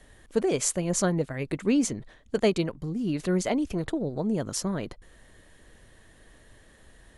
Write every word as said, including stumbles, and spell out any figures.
For this they assign the very good reason that they do not believe there is anything at all on the other side.